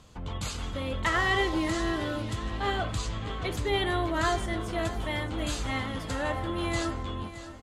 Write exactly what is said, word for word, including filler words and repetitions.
Fade out of you. Oh, it's been a while since your family has heard from you.